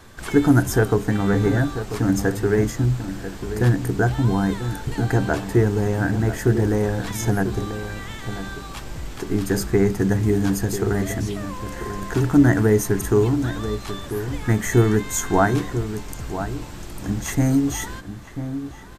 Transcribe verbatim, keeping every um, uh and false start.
Click on that circle thing over here, tune saturation, turn it to black and white, and get back to your layer and make sure the layer is selected. You just created the hue and saturation. Click on the eraser tool, make sure it's white, and change